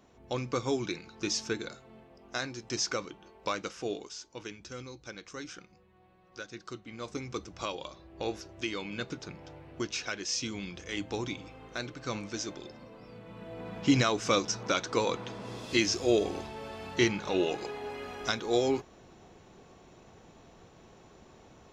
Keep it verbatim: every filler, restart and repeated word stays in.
On beholding this figure, and discovered by the force of internal penetration that it could be nothing but the power of the Omnipotent, which had assumed a body and become visible, he now felt that God is all in all, and all